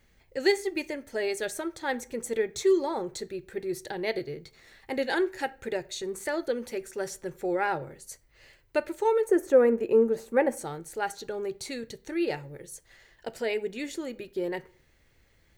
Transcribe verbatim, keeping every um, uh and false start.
Elizabethan plays are sometimes considered too long to be produced unedited, and an uncut production seldom takes less than four hours. But performances during the English Renaissance lasted only two to three hours. A play would usually begin at